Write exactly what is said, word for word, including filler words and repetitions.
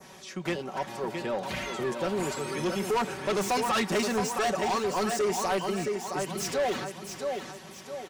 to get an up throw kill. So he's definitely what he's going to be looking for. But the Sun Salutation instead on the unsafe side B is still...